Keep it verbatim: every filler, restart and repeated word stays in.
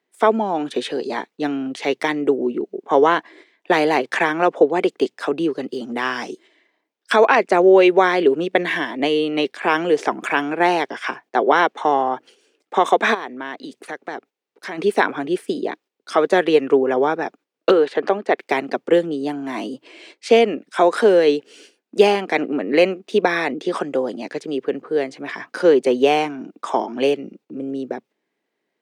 เฝ้ามองเฉยๆอะยังใช้การดูอยู่เพราะว่าหลายๆครั้งเราพบว่าเด็กๆเขาดีลกันเองได้เขาอาจจะโวยวายหรือมีปัญหาในในครั้งหรือสองครั้งแรกอะค่ะแต่ว่าพอพอเขาผ่านมาอีกสักแบบครั้งที่สามครั้งที่สี่อะเขาจะเรียนรู้แล้วว่าแบบเออฉันต้องจัดการกับเรื่องนี้ยังไงเช่นเขาเคยแย่งกันเหมือนเล่นที่บ้านที่คอนโดอย่างเงี้ยก็จะมีเพื่อนๆใช่ไหมคะเคยจะแย่งของเล่นมันมีแบบ